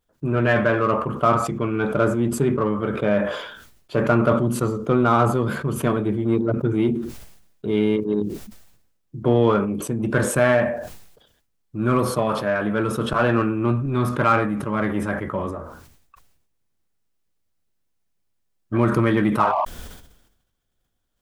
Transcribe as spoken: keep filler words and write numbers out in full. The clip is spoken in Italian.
Non è bello rapportarsi con tre svizzeri proprio perché c'è tanta puzza sotto il naso, possiamo definirla così. E boh, se- di per sé non lo so, cioè a livello sociale non, non- non sperare di trovare chissà che cosa. È molto meglio l'Italia.